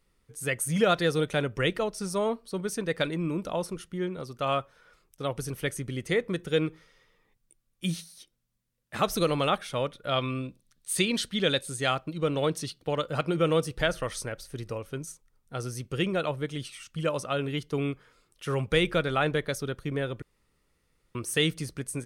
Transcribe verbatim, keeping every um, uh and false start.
Zach Sieler hatte ja so eine kleine Breakout-Saison, so ein bisschen. Der kann innen und außen spielen. Also da dann auch ein bisschen Flexibilität mit drin. Ich habe sogar noch mal nachgeschaut. Ähm, zehn Spieler letztes Jahr hatten über neunzig, hatten über neunzig Pass-Rush-Snaps für die Dolphins. Also sie bringen halt auch wirklich Spieler aus allen Richtungen. Jerome Baker, der Linebacker, ist so der primäre Safeties blitzen